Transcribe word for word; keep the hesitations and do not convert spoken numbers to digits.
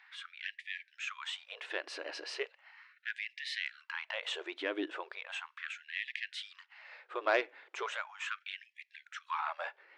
som i Antwerpen så at sige indfandt sig af sig selv, er ventesalen, der i dag, så vidt jeg ved, fungerer som personalekantine, for mig tog sig ud som endnu et Nocturama,